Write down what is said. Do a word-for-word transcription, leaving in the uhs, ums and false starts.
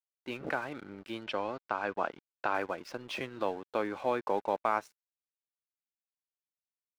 點解唔見咗大圍大圍新村路對開嗰個巴士？